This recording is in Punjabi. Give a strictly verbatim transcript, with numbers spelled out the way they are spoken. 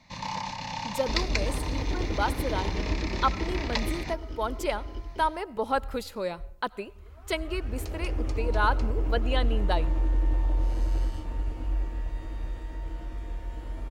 ਜਦੋਂ ਮੈਂ ਸਲੀਪਰ ਬੱਸ ਰਾਹੀਂ ਆਪਣੀ ਮੰਜ਼ਿਲ ਤੱਕ ਪਹੁੰਚਿਆ ਤਾਂ ਮੈਂ ਬਹੁਤ ਖੁਸ਼ ਹੋਇਆ ਅਤੇ ਚੰਗੇ ਬਿਸਤਰੇ ਉੱਤੇ ਰਾਤ ਨੂੰ ਵਧੀਆ ਨੀਂਦ ਆਈ।